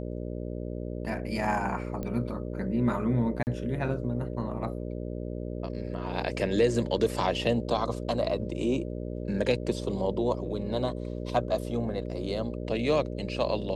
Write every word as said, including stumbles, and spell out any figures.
لأ يا حضرتك دي معلومة ما كانش ليها لازمة إن إحنا نعرفها. ما كان لازم اضيفها عشان تعرف انا قد ايه مركز في الموضوع، وان انا هبقى في يوم من الايام طيار ان شاء الله.